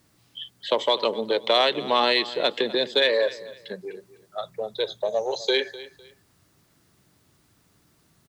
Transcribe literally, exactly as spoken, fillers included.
Só falta algum detalhe, mas a tendência é essa, entendeu? Estou antecipando a você.